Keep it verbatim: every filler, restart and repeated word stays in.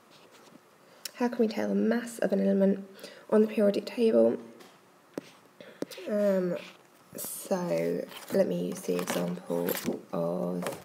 How can we tell the mass of an element on the periodic table? Um, so let me use the example of